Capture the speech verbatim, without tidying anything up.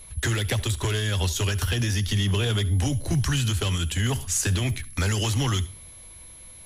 Que la carte scolaire serait très déséquilibrée avec beaucoup plus de fermetures, c'est donc malheureusement le